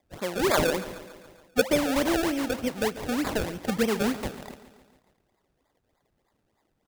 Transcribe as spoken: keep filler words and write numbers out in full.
career, but they literally need to give vacation to get away from it.